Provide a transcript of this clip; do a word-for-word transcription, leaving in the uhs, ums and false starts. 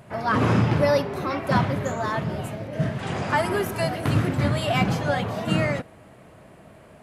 A lot. Really pumped up with the loud music. I think it was good because you could really actually like hear